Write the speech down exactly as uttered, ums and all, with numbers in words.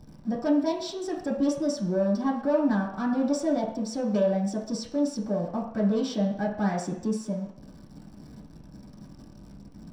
The conventions of the business world have grown up under the selective surveillance of this principle of predation or parasitism.